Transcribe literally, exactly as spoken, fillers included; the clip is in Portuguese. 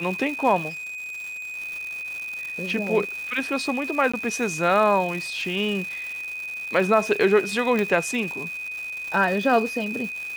Não tem como. Tipo, por isso que eu sou muito mais do PCzão, Steam. Mas, nossa, eu, você jogou o G T A cinco? Ah, eu jogo sempre.